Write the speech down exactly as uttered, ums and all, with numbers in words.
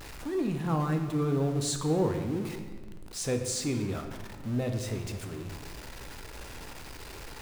Funny how I'm doing all the scoring, said Celia meditatively.